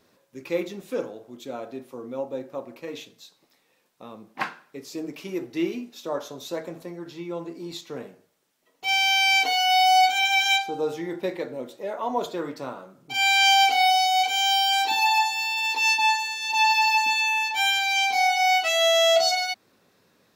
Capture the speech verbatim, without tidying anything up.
The Cajun Fiddle, which I did for Mel Bay Publications. Um, it's in the key of D, starts on second finger G on the E string. So those are your pickup notes, almost every time.